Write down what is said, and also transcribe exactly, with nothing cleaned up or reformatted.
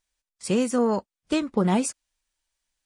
製造、店舗内